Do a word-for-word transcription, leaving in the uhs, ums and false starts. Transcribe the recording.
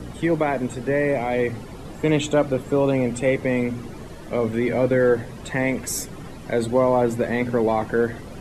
Keelbat, and today I finished up the fielding and taping of the other tanks as well as the anchor locker.